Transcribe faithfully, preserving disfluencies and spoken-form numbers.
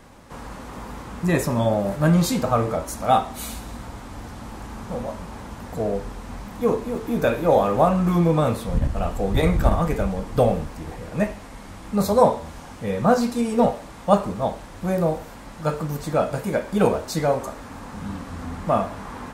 でその何にシート貼るかっつったらこうよ言うたら要はワンルームマンションやからこう玄関開けたらもうドンっていう部屋ねのその、えー、間仕切りの枠の上の額縁がだけが色が違うから、うん、まあ